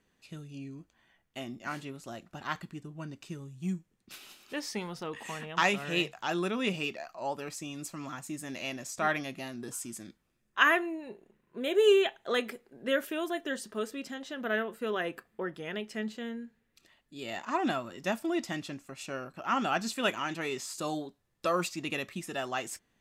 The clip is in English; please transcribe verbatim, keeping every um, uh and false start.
kill you. And Andre was like, but I could be the one to kill you. This scene was so corny. I'm I sorry. hate, I literally hate all their scenes from last season, and it's starting again this season. I'm, maybe, like, there feels like there's supposed to be tension, but I don't feel like organic tension. Yeah, I don't know. Definitely tension for sure. I don't know. I just feel like Andre is so thirsty to get a piece of that light.